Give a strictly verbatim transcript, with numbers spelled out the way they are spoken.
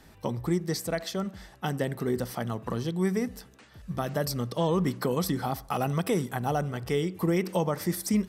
concrete the extraction, and then create a final project with it. But that's not all, because you have Alan McKay, and Alan McKay created over fifteen